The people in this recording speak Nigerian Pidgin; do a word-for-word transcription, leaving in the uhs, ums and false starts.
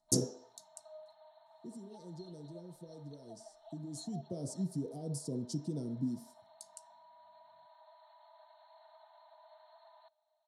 If you wan enjoy Nigerian fried rice, e go sweet pass if you add some chicken and beef.